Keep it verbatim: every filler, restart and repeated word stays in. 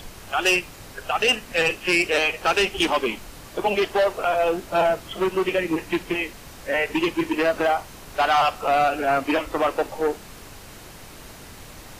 তাহলে তাদের যে তাদের কি হবে এবং এরপর শুভেন্দু অধিকারীর নেতৃত্বে বিজেপির বিধায়করা তারা বিধানসভার পক্ষ